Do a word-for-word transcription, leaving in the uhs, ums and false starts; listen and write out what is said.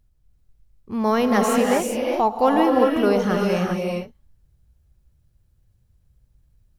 মই নাচিলে সকলোৱে মোক লৈ হাঁহে।